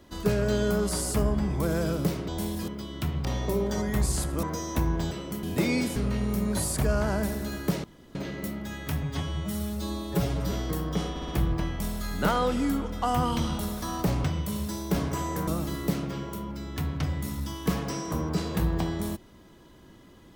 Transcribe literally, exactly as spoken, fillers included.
There's somewhere a whisper beneath the sky. Now you are